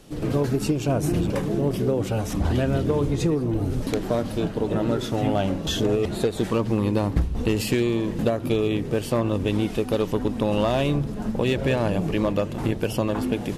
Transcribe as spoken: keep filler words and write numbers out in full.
două cinci șase, două douăzeci și șase. Avem două ghișeuri numai. Se fac programări și online și se suprapune, da. Deci dacă e persoană venită care a făcut online, o e pe aia prima dată, e persoana respectivă.